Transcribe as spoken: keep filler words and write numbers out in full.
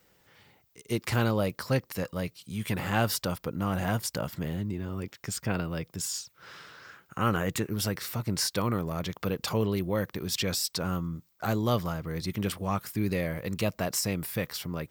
it kind of like clicked that like you can have stuff but not have stuff, man. You know, like it's kind of like this. I don't know. It, it was like fucking stoner logic, but it totally worked. It was just, um, I love libraries. You can just walk through there and get that same fix from like